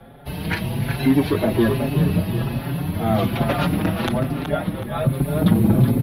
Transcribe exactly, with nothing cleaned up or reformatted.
Leadership back here. Um,